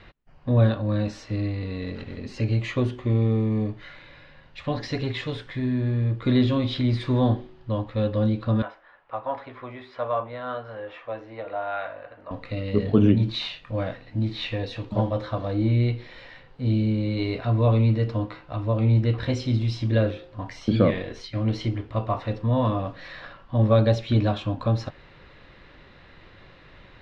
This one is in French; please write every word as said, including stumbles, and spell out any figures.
Ouais, ouais, c'est c'est quelque chose que je pense que c'est quelque chose que que les gens utilisent souvent donc euh, dans l'e-commerce. Par contre, il faut juste savoir bien euh, choisir la donc Le euh, produit. niche, ouais, niche euh, sur quoi on Ouais. va travailler et avoir une idée donc avoir une idée précise du ciblage. Donc C'est si ça. euh, si on ne cible pas parfaitement, euh, on va gaspiller de l'argent comme ça.